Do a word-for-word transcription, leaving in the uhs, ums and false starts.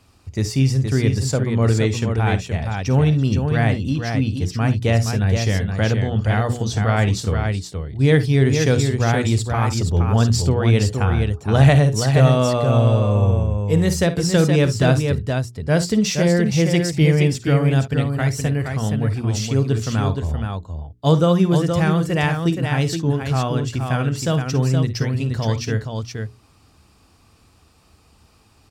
to season three of the Sober Motivation Podcast. Join me, Brad, each week as my guests and I share incredible and powerful sobriety stories. We are here to show sobriety is possible, one story at a time. Let's go. In this episode, we have Dustin. Dustin shared his experience growing up in a Christ-centered home where he was shielded from alcohol. Although he was a talented athlete in high school and college, he found himself joining the drinking culture